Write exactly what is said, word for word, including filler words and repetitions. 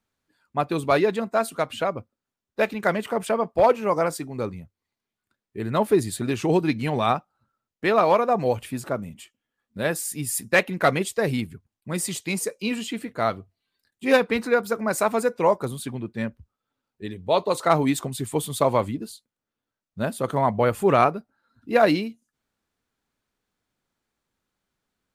Matheus Bahia adiantasse o Capixaba. Tecnicamente, o Capixaba pode jogar na segunda linha. Ele não fez isso. Ele deixou o Rodriguinho lá pela hora da morte, fisicamente. Né? E, tecnicamente, terrível. Uma insistência injustificável. De repente, ele vai precisar começar a fazer trocas no segundo tempo. Ele bota o Oscar Ruiz como se fosse um salva-vidas, né? Só que é uma boia furada. E aí...